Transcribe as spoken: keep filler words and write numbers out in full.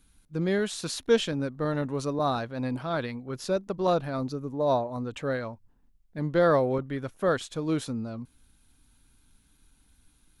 The mere suspicion that Bernard was alive and in hiding would set the bloodhounds of the law on the trail, and Beryl would be the first to loosen them.